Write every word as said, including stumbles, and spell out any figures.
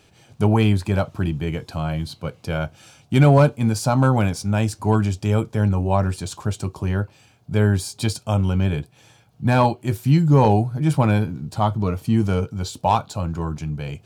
The waves get up pretty big at times, but uh, you know what? In the summer, when it's a nice, gorgeous day out there and the water's just crystal clear, there's just unlimited. Now, if you go, I just want to talk about a few of the, the spots on Georgian Bay.